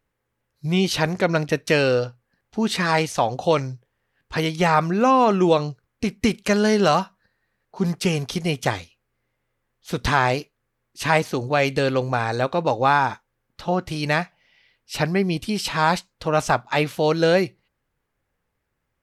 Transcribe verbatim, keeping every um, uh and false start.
นี่ฉันกำลังจะเจอผู้ชายสองคนพยายามล่อลวงติดๆกันเลยเหรอคุณเจนคิดในใจสุดท้ายชายสูงวัยเดินลงมาแล้วก็บอกว่าโทษทีนะฉันไม่มีที่ชาร์จโทรศัพท์ ไอโฟน เลย